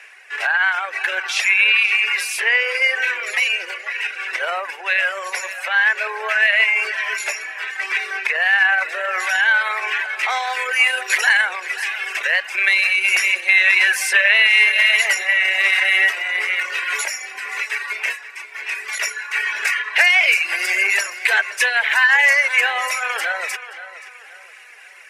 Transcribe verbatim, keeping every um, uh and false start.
How could she say to me, love will find a way? Gather round, all you clowns, let me hear you say. Hey, you've got to hide your love.